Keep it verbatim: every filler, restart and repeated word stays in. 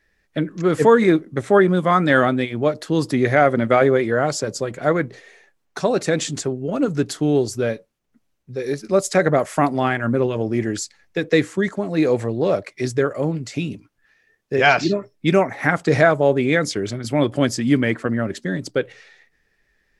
And before you before you move on there on the what tools do you have and evaluate your assets, like I would call attention to one of the tools that, that let's talk about frontline or middle level leaders that they frequently overlook is their own team. Yes. You don't, you don't have to have all the answers. And it's one of the points that you make from your own experience, but